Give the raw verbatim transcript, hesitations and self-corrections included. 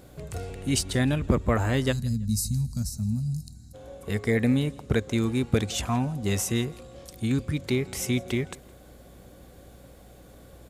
इस चैनल पर पढ़ाए जा रहे विषयों का संबंध एकेडमिक प्रतियोगी परीक्षाओं जैसे यूपी टेट, सी टेट